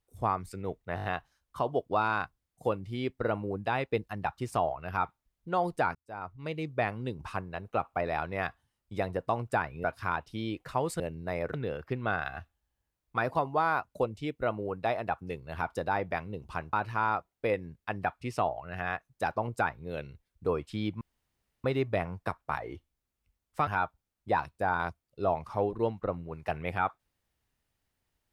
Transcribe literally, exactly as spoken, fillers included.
ความสนุกนะฮะเขาบอกว่าคนที่ประมูลได้เป็นอันดับที่สองนะครับนอกจากจะไม่ได้แบงค์ หนึ่งพัน นั้นกลับไปแล้วเนี่ยยังจะต้องจ่ายราคาที่เขาเสนอในเหนือขึ้นมาหมายความว่าคนที่ประมูลได้อันดับหนึ่งนะครับจะได้แบงค์ หนึ่งพัน ถ้าเป็นอันดับที่สองนะฮะจะต้องจ่ายเงินโดยที่ไม่ได้แบงค์กลับไปฟังครับอยากจะลองเข้าร่วมประมูลกันไหมครับ